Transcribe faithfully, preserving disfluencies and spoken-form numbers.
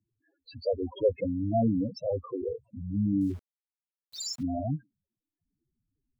since I will click and name it, I'll call it view snare.